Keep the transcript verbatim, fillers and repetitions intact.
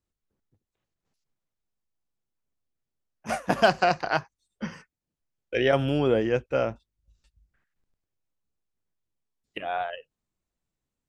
Sería muda, ya está. Ya,